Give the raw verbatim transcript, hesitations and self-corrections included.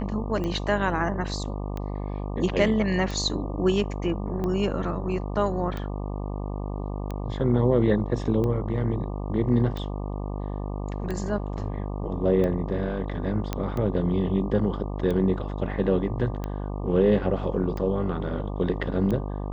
هو اللي يشتغل على نفسه، ده حقيقي. يكلم نفسه ويكتب ويقرا ويتطور. عشان هو يعني تحس اللي هو بيعمل بيبني نفسه. بالظبط. تمام والله، يعني ده كلام صراحة جميل جدا، وخدت منك أفكار حلوة جدا، وهروح أقول له طبعا على كل الكلام ده.